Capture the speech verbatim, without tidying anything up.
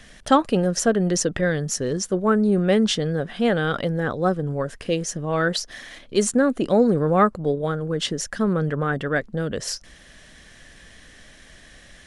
Talking of sudden disappearances, the one you mention of Hannah in that Leavenworth case of ours is not the only remarkable one which has come under my direct notice.